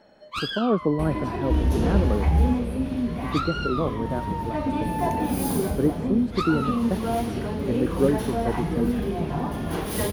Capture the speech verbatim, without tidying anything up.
So far as the life and health of the animal is concerned, you could get along without this lack of things. But it seems to be a necessity in the growth of vegetation.